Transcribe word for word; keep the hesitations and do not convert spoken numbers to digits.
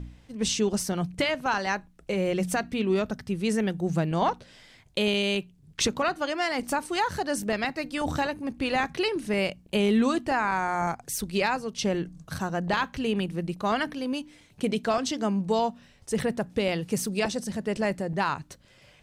בשיעור אסונות טבע, ליד, אה, לצד פעילויות אקטיביזם מגוונות. אה, כשכל הדברים האלה צפו יחד, אז באמת הגיעו חלק מפעילי האקלים, והעלו את הסוגיה הזאת של חרדה אקלימית ודיכאון אקלימי, כדיכאון שגם בו צריך לטפל, כסוגיה שצריך לתת לה את הדעת.